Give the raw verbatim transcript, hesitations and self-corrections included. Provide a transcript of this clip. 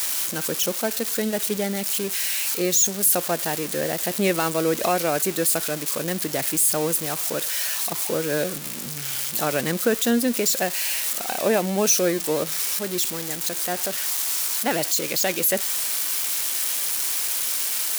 hogy sokkal több könyvet vigyenek ki, és hosszabb határidőre. Tehát nyilvánvaló, hogy arra az időszakra, amikor nem tudják visszahozni, akkor, akkor uh, arra nem kölcsönzünk, és uh, olyan mosolygó, hogy is mondjam csak, tehát a nevetséges egészet.